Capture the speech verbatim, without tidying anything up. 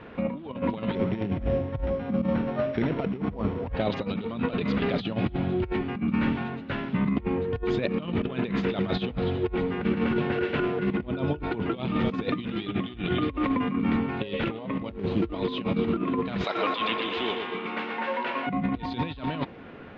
Ce n'est pas deux points. Car ça ne demande pas d'explication. C'est un point d'exclamation. Mon amour pour toi, c'est une virgule. Et trois points de suspension. Car ça continue toujours. Et ce n'est jamais un